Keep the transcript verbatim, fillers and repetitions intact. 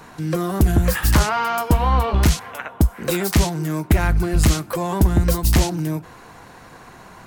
Номер алло. Не помню, как мы знакомы, но помню